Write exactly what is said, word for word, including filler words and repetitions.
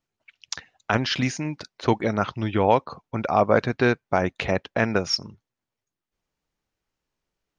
Anschließend zog er nach New York und arbeitete bei Cat Anderson.